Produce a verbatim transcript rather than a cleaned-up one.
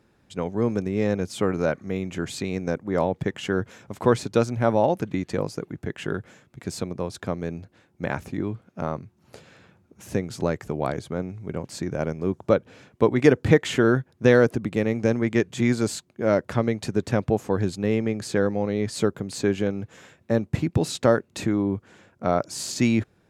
There's no room in the inn. It's sort of that manger scene that we all picture. Of course, it doesn't have all the details that we picture because some of those come in Matthew. Um, things like the wise men. We don't see that in Luke. But but we get a picture there at the beginning. Then we get Jesus uh, coming to the temple for his naming ceremony, circumcision, and people start to uh, see